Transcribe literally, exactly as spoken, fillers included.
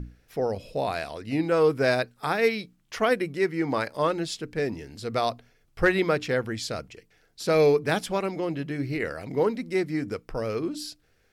for a while, you know that I try to give you my honest opinions about pretty much every subject. So that's what I'm going to do here. I'm going to give you the pros